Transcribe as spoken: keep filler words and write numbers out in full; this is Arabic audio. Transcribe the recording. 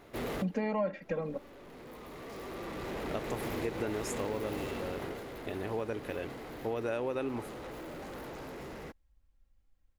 انت ايه رايك في الكلام ده؟ اتفق جدا يا اسطى، هو ده ال- يعني هو ده الكلام، هو ده هو ده المفروض.